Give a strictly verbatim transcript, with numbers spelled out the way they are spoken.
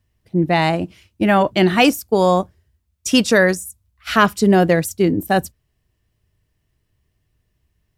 convey. You know, in high school, teachers have to know their students. That's